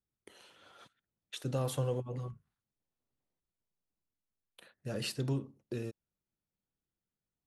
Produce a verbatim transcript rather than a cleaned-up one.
İşte daha sonra bu adam, ya işte bu